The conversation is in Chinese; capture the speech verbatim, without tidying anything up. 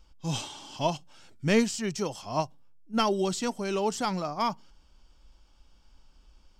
哦，好，没事就好。那我先回楼上了啊。